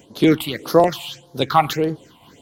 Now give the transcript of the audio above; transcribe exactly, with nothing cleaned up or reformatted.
guilty across the country.